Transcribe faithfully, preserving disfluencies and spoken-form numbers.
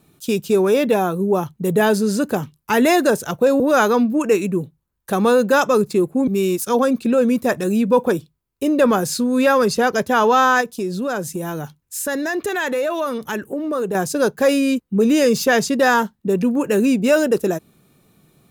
ke kewaye da ruwa da dazuzzuka. A Legas akwai wuraren buɗe ido kamar gaɓar teku mai tsawon kilomita ɗari bakwai inda masu yawon shaƙatawa ke zuwa ziyara. Sannan tana da yawan al'ummar da suka kai miliyan sha shida da dubu ɗari biyar da talatin.